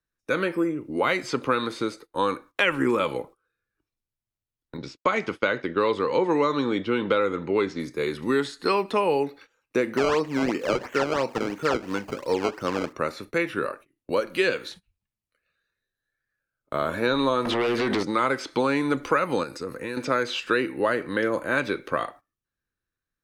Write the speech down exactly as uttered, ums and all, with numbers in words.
systemically white supremacist on every level. And despite the fact that girls are overwhelmingly doing better than boys these days, we're still told that girls need extra help and encouragement to overcome an oppressive patriarchy. What gives? Uh, Hanlon's razor does not explain the prevalence of anti-straight white male agitprop.